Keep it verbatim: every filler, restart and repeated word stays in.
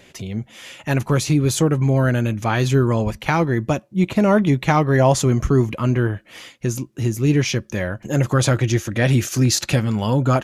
team. And of course, he was sort of more in an advisory role with Calgary, but you can argue Calgary also improved under his his leadership there. And of course, how could you forget? He fleeced Kevin Lowe, got